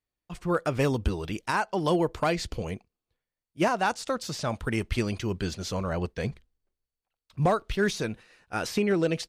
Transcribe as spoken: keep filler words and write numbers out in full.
software availability at a lower price point, yeah, that starts to sound pretty appealing to a business owner, I would think. Mark Pearson, uh, senior Linux